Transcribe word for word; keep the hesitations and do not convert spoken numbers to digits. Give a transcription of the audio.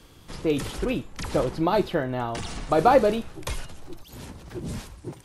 stage three. So it's my turn now. Bye bye, buddy.